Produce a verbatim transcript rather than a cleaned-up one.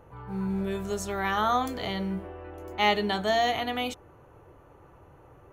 move this around and add another animation.